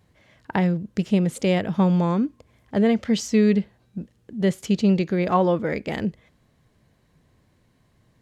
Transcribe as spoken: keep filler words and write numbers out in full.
I became a stay-at-home mom, and then I pursued this teaching degree all over again.